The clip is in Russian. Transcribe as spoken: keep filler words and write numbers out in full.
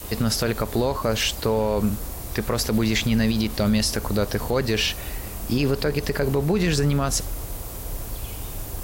Это настолько плохо, что ты просто будешь ненавидеть то место, куда ты ходишь, и в итоге ты как бы будешь заниматься